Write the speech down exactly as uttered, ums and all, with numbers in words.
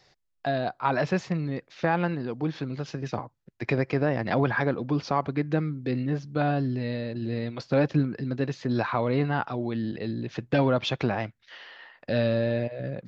آه على اساس ان فعلا القبول في المدرسه دي صعب. ده كده كده يعني اول حاجه القبول صعب جدا بالنسبه ل- لمستويات الم- المدارس اللي حوالينا او ال- اللي في الدوله بشكل عام. آه